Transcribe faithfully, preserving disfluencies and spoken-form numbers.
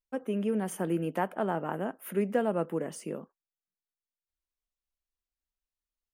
l'aigua tingui una salinitat elevada fruit de l'evaporació.